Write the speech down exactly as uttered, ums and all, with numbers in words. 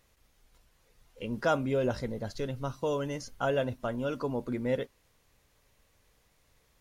En cambio, las generaciones más jóvenes hablan español como primer